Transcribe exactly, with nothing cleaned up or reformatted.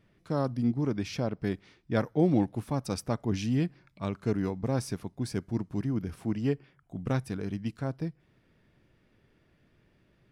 ca din gură de șarpe, iar omul cu fața stacojie, al cărui obraz se făcuse purpuriu de furie, cu brațele ridicate,